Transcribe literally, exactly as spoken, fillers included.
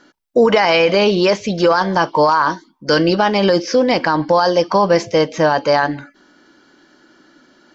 Hura ere ihesi joandakoa, Donibane Lohizune kanpoaldeko beste etxe batean.